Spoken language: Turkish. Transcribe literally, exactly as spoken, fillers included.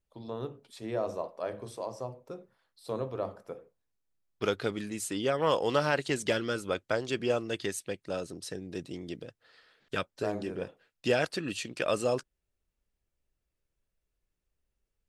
kullanıp şeyi azalttı. Aykos'u azalttı. Sonra bıraktı. Bırakabildiyse iyi ama ona herkes gelmez bak. Bence bir anda kesmek lazım senin dediğin gibi. Yaptığın Bence gibi. de. Diğer türlü çünkü azalt